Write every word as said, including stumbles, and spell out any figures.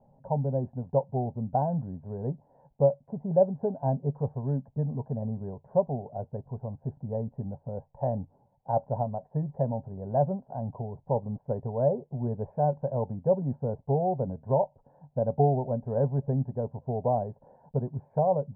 combination of dot balls and boundaries, really. But Kitty Levenson and Ikra Farouk didn't look in any real trouble as they put on fifty-eight in the first ten. Abtahan Maksud came on for the eleventh and caused problems straight away, with a shout for L B W first ball, then a drop, then a ball that went through everything to go for four byes. But it was Charlotte